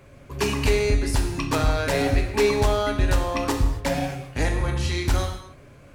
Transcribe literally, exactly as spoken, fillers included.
He came to somebody, make me want it all. And when she come